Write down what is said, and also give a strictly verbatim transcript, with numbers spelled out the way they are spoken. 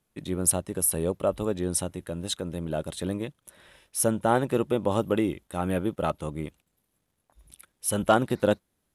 जीवन साथी का सहयोग प्राप्त होगा, जीवन साथी कंधे से कंधे मिलाकर चलेंगे। संतान के रूप में बहुत बड़ी कामयाबी प्राप्त होगी। संतान की तरफ